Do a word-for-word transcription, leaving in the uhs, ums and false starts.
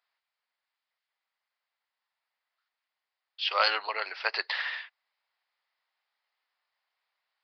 سؤال المرة اللي فاتت